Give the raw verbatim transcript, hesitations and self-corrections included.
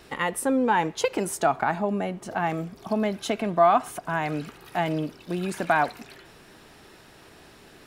Add some um, chicken stock. I homemade um, homemade chicken broth, um, and we used about